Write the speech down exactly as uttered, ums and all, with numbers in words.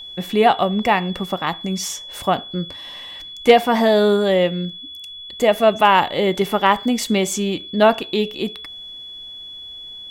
med flere omgange på forretningsfronten. Derfor havde øh, derfor var øh, det forretningsmæssige nok ikke et